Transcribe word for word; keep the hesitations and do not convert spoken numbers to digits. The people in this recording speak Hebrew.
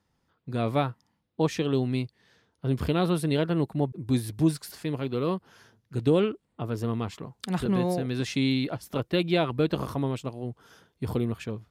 גאווה, עושר לאומי. אז מבחינה זו זה נראה לנו כמו בזבוז כספים אחר גדולו, גדול, אבל זה ממש לא. אנחנו... זה בעצם איזושהי אסטרטגיה הרבה יותר חכמה ממה שאנחנו יכולים לחשוב.